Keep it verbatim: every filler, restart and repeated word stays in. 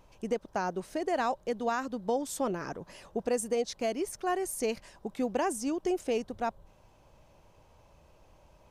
e deputado federal Eduardo Bolsonaro. O presidente quer esclarecer o que o Brasil tem feito para